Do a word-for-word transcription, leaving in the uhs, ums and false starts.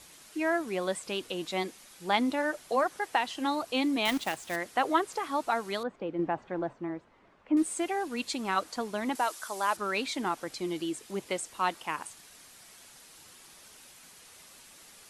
If you're a real estate agent, lender, or professional in Manchester that wants to help our real estate investor listeners, consider reaching out to learn about collaboration opportunities with this podcast.